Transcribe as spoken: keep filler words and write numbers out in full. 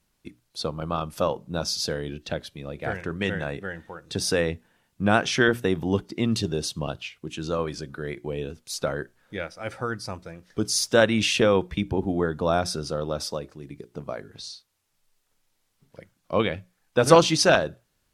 So my mom felt necessary to text me like very, after midnight very, very important. to say, not sure if they've looked into this much, which is always a great way to start. Yes, I've heard something. But studies show people who wear glasses are less likely to get the virus. Like, okay. That's all she said.